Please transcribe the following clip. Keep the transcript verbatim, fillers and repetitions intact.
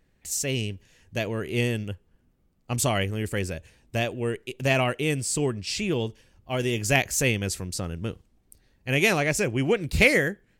same that were in, I'm sorry, let me rephrase that, that were that are in Sword and Shield are the exact same as from Sun and Moon. And again, like I said, we wouldn't care